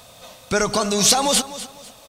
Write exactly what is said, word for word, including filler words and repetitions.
Pero cuando usamos